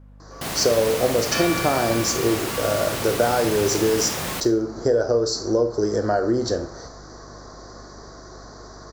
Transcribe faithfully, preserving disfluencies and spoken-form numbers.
So almost ten times it, uh, the value as it is to hit a host locally in my region.